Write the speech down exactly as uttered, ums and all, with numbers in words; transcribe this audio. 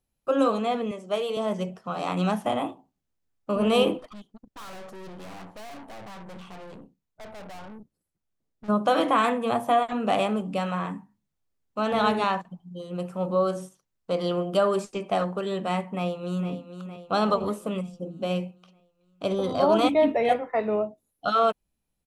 كل أغنية بالنسبة لي ليها ذكرى، يعني مثلا امم أغنية على طول، يا وفاء بتاعت عبد الحليم. اه طبعا. مرتبطة عندي مثلا بأيام الجامعة، وأنا امم راجعة في الميكروباص في الجو الشتا وكل البنات نايمين وأنا ببص من الشباك. الأغنية اه دي دي كانت ايام حلوه. اه